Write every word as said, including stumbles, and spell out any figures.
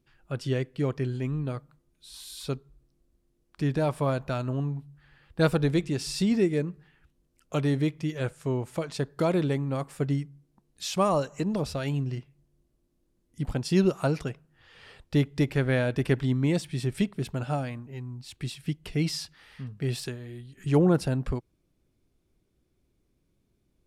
og de har ikke gjort det længe nok. Så det er derfor, at der er nogen... Derfor er det vigtigt at sige det igen, og det er vigtigt at få folk til at gøre det længe nok, fordi svaret ændrer sig egentlig i princippet aldrig. Det, det, kan være, det kan blive mere specifikt, hvis man har en, en specifik case. Mm. Hvis øh, Jonathan på